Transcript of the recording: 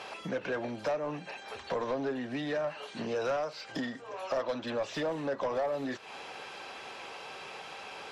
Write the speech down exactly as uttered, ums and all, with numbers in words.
Me preguntaron por dónde vivía, mi edad y a continuación me colgaron diciendo